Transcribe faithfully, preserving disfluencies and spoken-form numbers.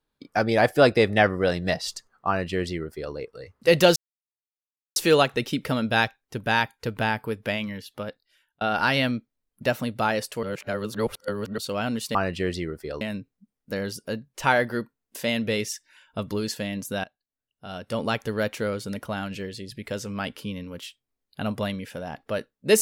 I mean, I feel like they've never really missed on a jersey reveal lately. It does feel like they keep coming back to back to back with bangers, but uh, I am definitely biased toward so I understand on a jersey reveal. And there's an entire group fan base of Blues fans that uh, don't like the retros and the clown jerseys because of Mike Keenan, which I don't blame you for that. But this